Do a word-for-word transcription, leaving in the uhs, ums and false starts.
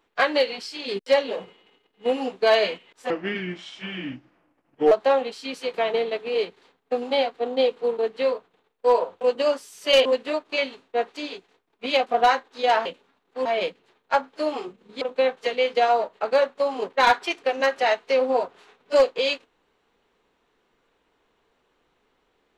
अन्य ऋषि जल भून गए। सभी ऋषि गौतम ऋषि से कहने लगे, तुमने अपने पूर्वजों को पूर्वजों से पूर्वजों के प्रति भी अपराध किया है। अब तुम ये कर चले जाओ। अगर तुम प्रायश्चित करना चाहते हो तो एक